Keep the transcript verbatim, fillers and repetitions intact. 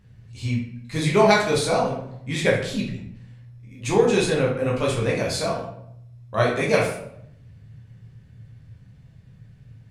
he because you don't have to go sell him. You just got to keep him. Georgia's in a in a place where they got to sell him, right? They got to